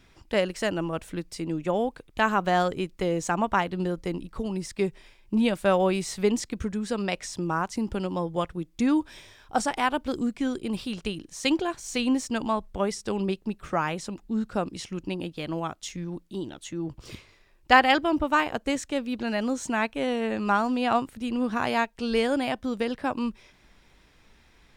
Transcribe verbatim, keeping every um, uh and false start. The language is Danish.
da Alexander måtte flytte til New York. Der har været et øh, samarbejde med den ikoniske niogfyrre-årige svenske producer Max Martin på nummeret What We Do. Og så er der blevet udgivet en hel del singler. Senest nummeret Boys Don't Make Me Cry, som udkom i slutningen af januar tyve enogtyve. Der er et album på vej, og det skal vi blandt andet snakke meget mere om, fordi nu har jeg glæden af at byde velkommen